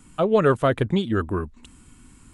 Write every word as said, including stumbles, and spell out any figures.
I wonder if I could meet your group.